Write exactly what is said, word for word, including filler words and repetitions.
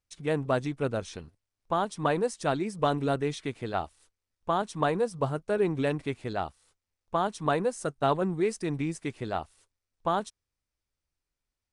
गेंदबाजी प्रदर्शन पाँच माइनस चालीस बांग्लादेश के खिलाफ, पाँच माइनस बहत्तर इंग्लैंड के खिलाफ, पाँच माइनस सत्तावन वेस्ट इंडीज के खिलाफ, पाँच